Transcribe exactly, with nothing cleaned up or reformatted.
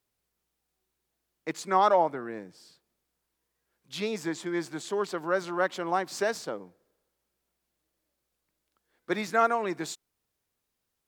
It's not all there is. Jesus, who is the source of resurrection life, says so. But He's not only the